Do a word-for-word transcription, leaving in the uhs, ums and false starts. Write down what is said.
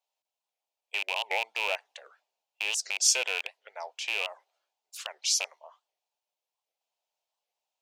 A well-known director, he is considered an auteur in French cinema.